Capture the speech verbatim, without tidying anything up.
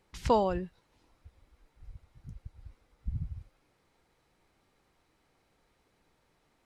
Fall.